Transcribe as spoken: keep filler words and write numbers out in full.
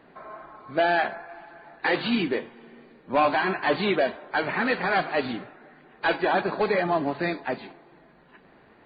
و عجیبه، واقعا عجیب است، از همه طرف عجیب، از جهت خود امام حسین عجیب.